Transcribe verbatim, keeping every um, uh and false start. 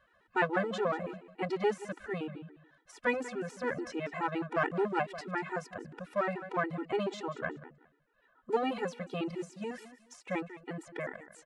My one joy, and it is supreme, springs from the certainty of having brought new life to my husband before I have borne him any children. Louis has regained his youth, strength, and spirits.